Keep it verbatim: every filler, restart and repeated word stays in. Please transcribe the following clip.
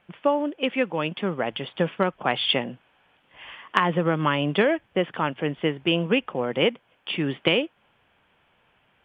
phone if you're going to register for a question. As a reminder, this conference is being recorded Tuesday,